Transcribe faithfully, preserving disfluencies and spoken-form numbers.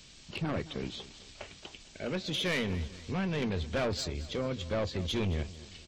Characters. Uh, Mister Shane, my name is Belsey, George Belsey, Junior